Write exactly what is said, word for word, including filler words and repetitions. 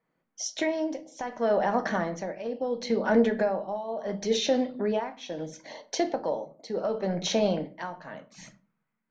Stringed cycloalkynes are able to undergo all addition reactions typical to open-chain alkynes.